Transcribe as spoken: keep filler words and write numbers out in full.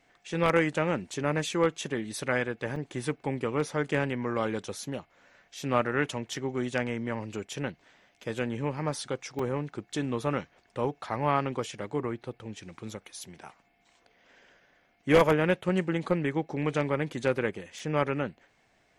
신화르 의장은 지난해 시월 칠일 이스라엘에 대한 기습 공격을 설계한 인물로 알려졌으며 신화르를 정치국 의장에 임명한 조치는 개전 이후 하마스가 추구해온 급진 노선을 더욱 강화하는 것이라고 로이터 통신은 분석했습니다. 이와 관련해 토니 블링컨 미국 국무장관은 기자들에게 신화르는